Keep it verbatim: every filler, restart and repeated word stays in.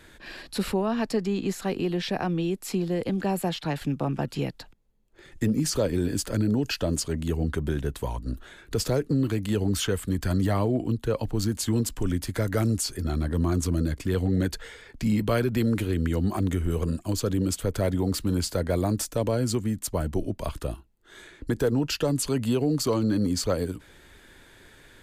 Zuvor hatte die israelische Armee Ziele im Gazastreifen bombardiert. In Israel ist eine Notstandsregierung gebildet worden. Das teilten Regierungschef Netanyahu und der Oppositionspolitiker Gantz in einer gemeinsamen Erklärung mit, die beide dem Gremium angehören. Außerdem ist Verteidigungsminister Gallant dabei sowie zwei Beobachter. Mit der Notstandsregierung sollen in Israel